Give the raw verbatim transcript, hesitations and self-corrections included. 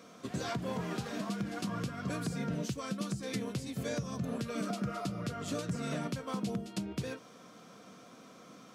Même si mon choix non c'est une différente couleur. Je dis à même amour, même